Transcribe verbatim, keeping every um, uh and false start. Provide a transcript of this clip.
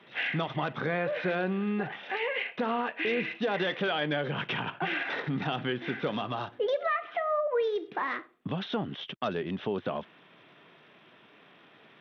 Nochmal pressen. Da ist ja der kleine Racker. Na, willst du zur Mama? Lieber so, lieber. Was sonst? Alle Infos auf